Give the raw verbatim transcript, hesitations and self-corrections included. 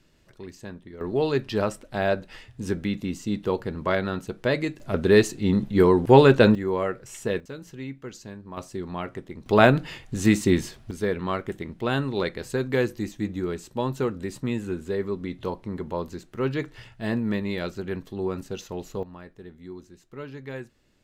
Send to your wallet. Just add the B T C token Binance Pegit address in your wallet and you are set. three percent massive marketing plan. This is their marketing plan. Like I said, guys, this video is sponsored. This means that they will be talking about this project and many other influencers also might review this project, guys.